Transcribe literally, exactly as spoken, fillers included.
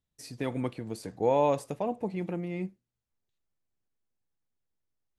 Se tem alguma que você gosta, fala um pouquinho pra mim aí.